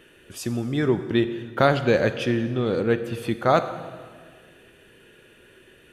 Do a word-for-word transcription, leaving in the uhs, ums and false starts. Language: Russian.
Всему миру при каждой очередной ратификации